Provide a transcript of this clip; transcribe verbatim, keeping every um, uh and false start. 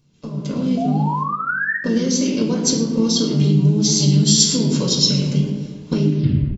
What do you think? What proposal would be most useful for society? Wait.